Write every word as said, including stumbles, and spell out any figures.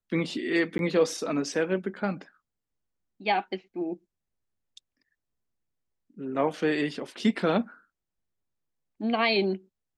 Bin ich, äh, bin ich aus einer Serie bekannt? Ja, bist du. Laufe ich auf Kika? Nein.